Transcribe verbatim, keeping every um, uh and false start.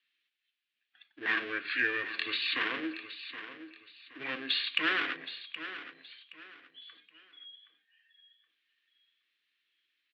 When we fear of the sun, the sun, the sun, one storm, storm, storm.